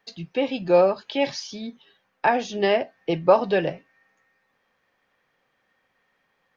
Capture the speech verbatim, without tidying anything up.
du Périgord, Quercy, Agenais et Bordelais.